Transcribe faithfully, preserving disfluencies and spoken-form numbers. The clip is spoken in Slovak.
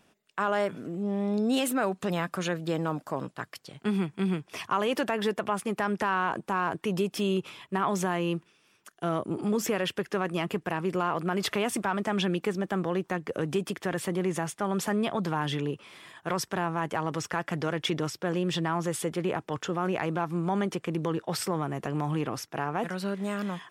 ale nie sme úplne akože v dennom kontakte. Uh-huh, uh-huh. Ale je to tak, že to vlastne tam tá, tá, tí deti naozaj uh, musia rešpektovať nejaké pravidlá od malička. Ja si pamätám, že my keď sme tam boli, tak deti, ktoré sedeli za stolom, sa neodvážili rozprávať alebo skákať do reči dospelým, že naozaj sedeli a počúvali a iba v momente, kedy boli oslovené, tak mohli rozprávať. Rozhodne áno.